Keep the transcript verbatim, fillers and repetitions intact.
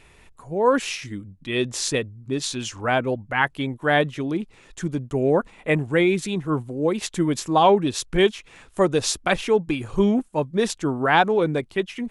"Course you did," said Missus Rattle, backing gradually to the door and raising her voice to its loudest pitch for the special behoof of Mister Rattle in the kitchen